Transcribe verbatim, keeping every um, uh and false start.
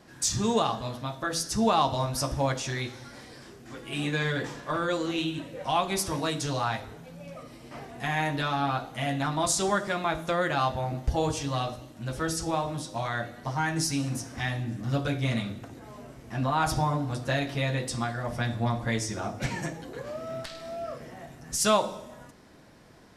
two albums, my first two albums of poetry, either early August or late July. And uh, and I'm also working on my third album, Poetry Love. And the first two albums are Behind the Scenes and The Beginning. And the last one was dedicated to my girlfriend, who I'm crazy about. So,